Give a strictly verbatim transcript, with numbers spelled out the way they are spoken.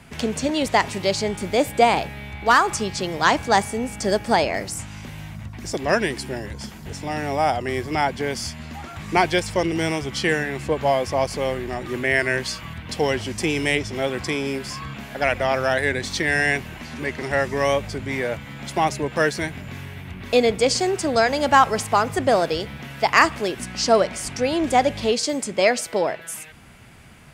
continues that tradition to this day while teaching life lessons to the players. It's a learning experience. It's learning a lot. I mean, it's not just not just fundamentals of cheering and football. It's also, you know, your manners towards your teammates and other teams. I got a daughter right here that's cheering, making her grow up to be a responsible person. In addition to learning about responsibility, the athletes show extreme dedication to their sports.